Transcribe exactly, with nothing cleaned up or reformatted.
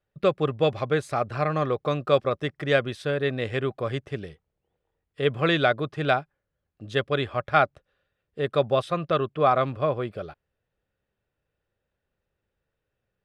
ଅଭୂତପୂର୍ବ ଭାବେ ସାଧାରଣ ଲୋକଙ୍କ ପ୍ରତିକ୍ରିୟା ବିଷୟରେ ନେହେରୁ କହିଥିଲେ, ଏଭଳି ଲାଗୁଥିଲା ଯେପରି ହଠାତ୍ ଏକ ବସନ୍ତ ଋତୁ ଆରମ୍ଭ ହୋଇଗଲା ।